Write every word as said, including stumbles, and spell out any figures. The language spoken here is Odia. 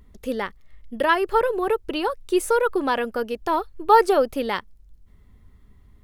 ଥିଲା, ଡ୍ରାଇଭର ମୋର ପ୍ରିୟ କିଶୋର କୁମାରଙ୍କ ଗୀତ ବଜଉଥିଲା।